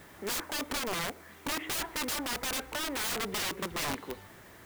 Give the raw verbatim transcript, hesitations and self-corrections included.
Na contramão, e o chassi da moto era clonado de outro veículo.